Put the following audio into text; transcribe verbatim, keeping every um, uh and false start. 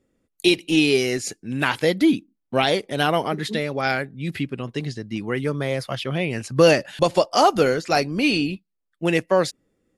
it is not that deep. Right. And I don't understand why you people don't think it's that deep. Wear your mask, wash your hands. But but for others like me, when it first